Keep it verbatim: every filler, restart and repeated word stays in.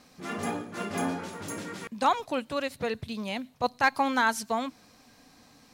Dom Kultury w Pelplinie pod taką nazwą